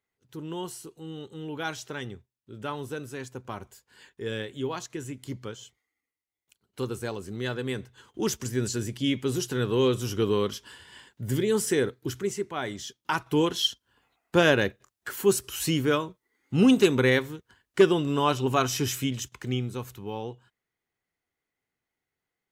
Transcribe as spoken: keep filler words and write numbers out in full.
tornou-se um, um lugar estranho, de há uns anos a esta parte. E eu acho que as equipas, todas elas, nomeadamente os presidentes das equipas, os treinadores, os jogadores, deveriam ser os principais atores para que fosse possível, muito em breve, cada um de nós levar os seus filhos pequeninos ao futebol